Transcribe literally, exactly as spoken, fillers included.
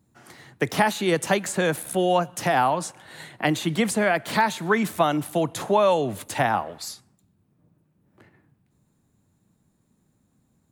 The cashier takes her four towels and she gives her a cash refund for twelve towels.